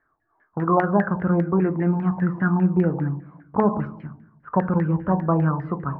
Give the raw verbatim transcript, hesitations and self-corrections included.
В глаза, которые были для меня той самой бездной, пропастью, в которую я так боялась упасть.